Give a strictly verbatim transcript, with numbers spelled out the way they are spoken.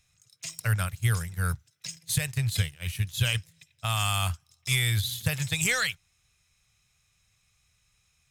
or not hearing, her sentencing, I should say, uh, is sentencing hearing